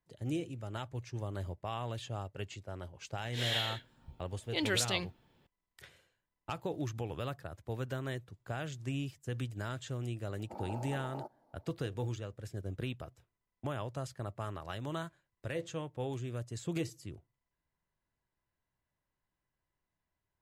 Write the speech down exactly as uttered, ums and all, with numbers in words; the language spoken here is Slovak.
Nie iba napočúvaného Páleša, prečítaného Steinera alebo Svetlo grálu. Ako už bolo veľakrát povedané, tu každý chce byť náčelník, ale nikto indián. A toto je bohužiaľ presne ten prípad. Moja otázka na pána Lajmona, prečo používate sugestiu?